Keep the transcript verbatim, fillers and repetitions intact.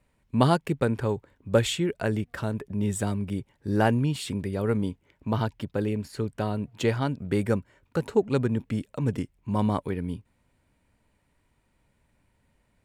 ꯃꯍꯥꯛꯀꯤ ꯄꯟꯊꯧ ꯕꯁꯤꯔ ꯑꯂꯤ ꯈꯥꯟ ꯅꯤꯖꯥꯝꯒꯤ ꯂꯥꯟꯃꯤꯁꯤꯡꯗ ꯌꯥꯎꯔꯝꯃꯤ, ꯃꯍꯥꯛꯀꯤ ꯄꯂꯦꯝ ꯁꯨꯜꯇꯥꯟ ꯖꯦꯍꯥꯟ ꯕꯦꯒꯝ ꯀꯠꯊꯣꯛꯂꯕ ꯅꯨꯄꯤ ꯑꯃꯗꯤ ꯃꯃꯥ ꯑꯣꯏꯔꯝꯃꯤ꯫